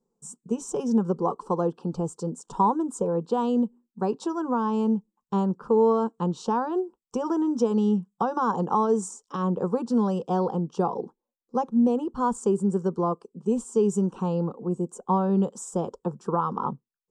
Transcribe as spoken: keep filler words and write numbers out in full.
This season of The Block followed contestants Tom and Sarah Jane, Rachel and Ryan, Ann Kaur and Sharon, Dylan and Jenny, Omar and Oz, and originally Elle and Joel. Like many past seasons of The Block, this season came with its own set of drama.